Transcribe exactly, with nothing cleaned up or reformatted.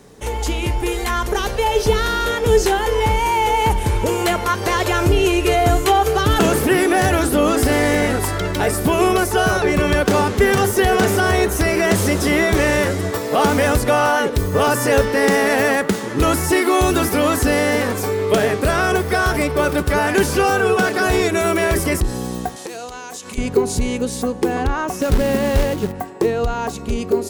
Te pilhar pra beijar no jolê, o meu papel de amiga eu vou falar. Os primeiros duzentos, a espuma sobe no meu copo e você vai saindo sem ressentimento. Ó meus goles, ó seu tempo. Nos segundos duzentos, vai entrar no carro enquanto cai no choro, vai cair no meu esquecimento. Eu acho que consigo superar seu beijo. Eu acho que consigo